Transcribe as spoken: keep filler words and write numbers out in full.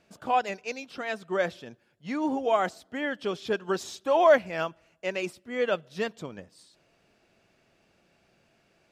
caught in any transgression, you who are spiritual should restore him in a spirit of gentleness.